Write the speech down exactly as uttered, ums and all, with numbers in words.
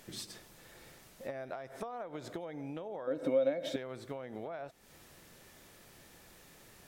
And I thought I was going north when actually I was going west.